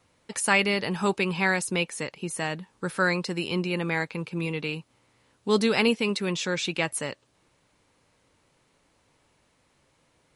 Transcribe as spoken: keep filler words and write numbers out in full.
Excited and hoping Harris makes it, he said, referring to the Indian American community. We'll do anything to ensure she gets it.